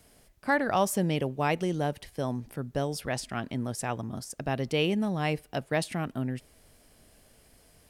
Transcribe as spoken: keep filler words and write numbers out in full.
Carter also made a widely loved film for Bell's Restaurant in Los Alamos about a day in the life of restaurant owners.